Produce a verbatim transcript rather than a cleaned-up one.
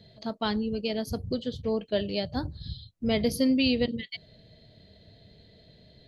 था, पानी वगैरह सब कुछ स्टोर कर लिया था। मेडिसिन भी इवन मैंने